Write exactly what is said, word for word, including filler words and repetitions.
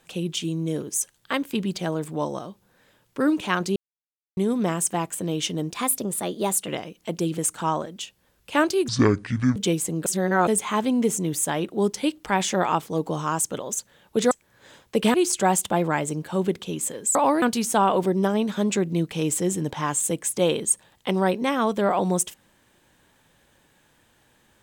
K G News. I'm Phoebe Taylor-Wollo. Broome County new mass vaccination and testing site yesterday at Davis College. County Executive Jason Garner says having this new site will take pressure off local hospitals, which are the county stressed by rising COVID cases. Our county saw over nine hundred new cases in the past six days, and right now there are almost